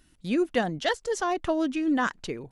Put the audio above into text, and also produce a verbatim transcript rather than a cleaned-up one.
You've done just as I told you not to.